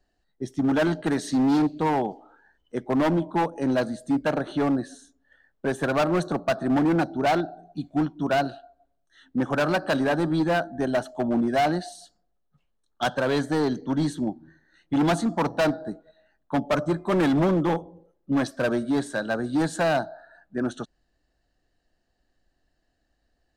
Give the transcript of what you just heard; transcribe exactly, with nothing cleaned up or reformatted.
estimular el crecimiento económico en las distintas regiones, preservar nuestro patrimonio natural y cultural, mejorar la calidad de vida de las comunidades a través del turismo y, lo más importante, compartir con el mundo nuestra belleza, la belleza de nuestros